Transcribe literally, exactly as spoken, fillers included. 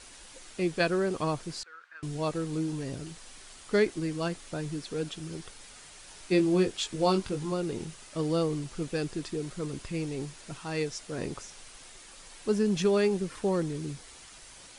a veteran officer and Waterloo man, greatly liked by his regiment, in which want of money alone prevented him from attaining the highest ranks, was enjoying the forenoon